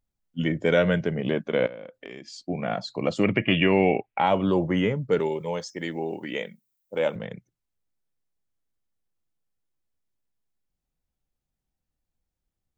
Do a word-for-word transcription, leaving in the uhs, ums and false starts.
Literalmente mi letra es un asco. La suerte que yo hablo bien, pero no escribo bien, realmente.